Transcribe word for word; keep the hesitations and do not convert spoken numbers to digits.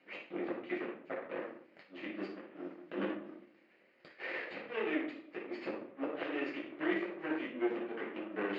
Brief overview of the numbers